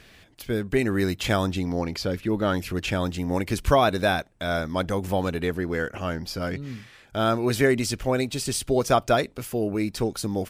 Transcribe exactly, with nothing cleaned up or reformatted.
It's been a really challenging morning. So if you're going through a challenging morning, because prior to that, uh, my dog vomited everywhere at home. So mm. um, it was very disappointing. Just a sports update before we talk some more